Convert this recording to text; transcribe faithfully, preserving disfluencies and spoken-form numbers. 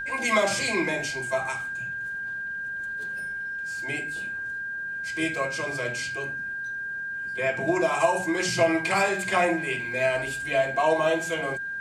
die Maschinenmenschen verachte. Das Mädchen steht dort schon seit Stunden. Der Bruderhaufen ist schon kalt, kein Leben mehr, nicht wie ein Baum einzeln und